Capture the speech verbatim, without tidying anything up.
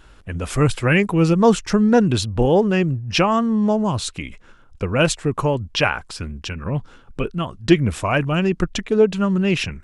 In the first rank was a most tremendous bull named John Moloski. The rest were called Jacks in general, but not dignified by any particular denomination.